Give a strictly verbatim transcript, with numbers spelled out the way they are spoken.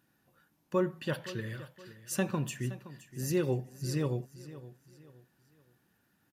Paul Pierre Clerc, cinquante-huit, zéro zéro zéro.